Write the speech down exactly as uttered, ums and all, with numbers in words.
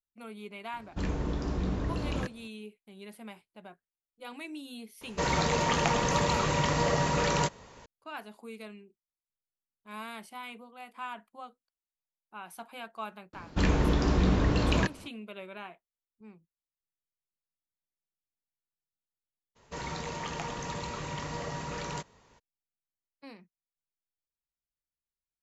เทคโนโลยีในด้านแบบพวกเทคโนโลยีอย่างนี้แล้วใช่ไหมแต่แบบยังไม่มีสิ่งก็อาจจะคุยกันอ่าใช่พวกแร่ธาตุพวกอ่าทรัพยากรต่างๆช่วงชิงไปเลยก็ได้ อืมอืม